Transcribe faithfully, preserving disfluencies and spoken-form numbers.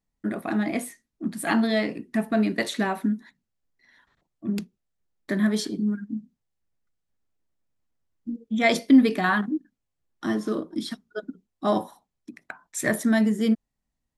und auf einmal esse. Und das andere darf bei mir im Bett schlafen. Und dann habe ich eben, ja, ich bin vegan. Also ich habe auch das erste Mal gesehen,